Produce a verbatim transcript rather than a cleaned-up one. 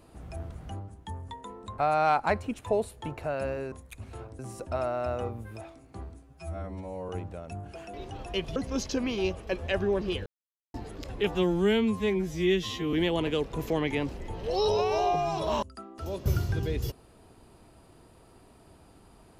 Uh, I teach Pulse because of... I'm already done. It's worthless to me and everyone here. If the rim thing's the issue, we may want to go perform again. Oh! Welcome to the basement.